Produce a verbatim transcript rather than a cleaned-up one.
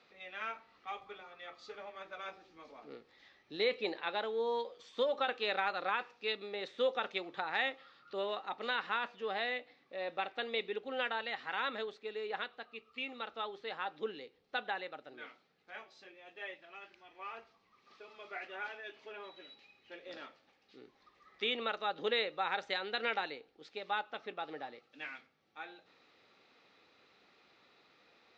في इनां قبل أن يغسلهما ثلاث مرات। लेकिन अगर वो सो करके रात रात के में सो करके उठा है तो अपना हाथ जो है बर्तन में बिल्कुल ना डाले, हराम है उसके लिए, यहाँ तक कि तीन मरतबा उसे हाथ धुल ले तब डाले बर्तन में। तीन मरतबा धुले, बाहर से अंदर ना डाले, उसके बाद तब फिर बाद में डाले।